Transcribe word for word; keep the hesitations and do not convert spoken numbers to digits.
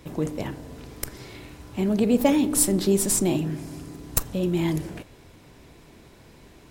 with them. And we'll give you thanks in Jesus' name. Amen.